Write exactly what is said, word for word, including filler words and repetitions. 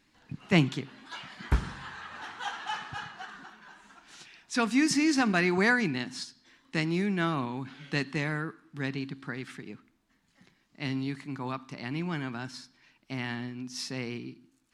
Thank you. So if you see somebody wearing this, then you know that they're ready to pray for you. And you can go up to any one of us and say,